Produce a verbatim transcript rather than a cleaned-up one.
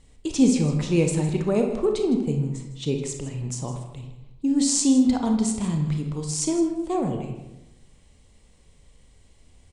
"It is your clear-sighted way of putting things," she explained softly. "You seem to understand people so thoroughly."